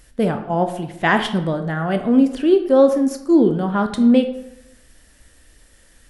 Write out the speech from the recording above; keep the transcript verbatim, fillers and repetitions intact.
They are awfully fashionable now, and only three girls in school know how to make